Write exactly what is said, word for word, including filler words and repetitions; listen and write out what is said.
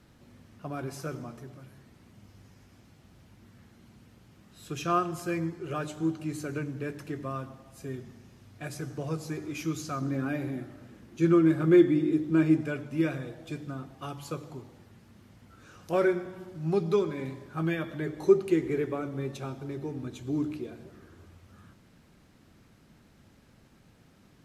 हमारे सर माथे पर है। सुशांत सिंह राजपूत की सडन डेथ के बाद से ऐसे बहुत से इश्यूज सामने आए हैं जिन्होंने हमें भी इतना ही दर्द दिया है जितना आप सबको, और इन मुद्दों ने हमें अपने खुद के गिरेबान में झांकने को मजबूर किया है।